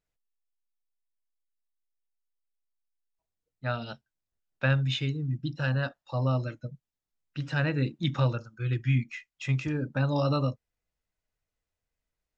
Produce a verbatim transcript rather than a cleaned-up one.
Ya ben bir şey diyeyim mi? Bir tane pala alırdım. Bir tane de ip alırdım böyle büyük. Çünkü ben o adada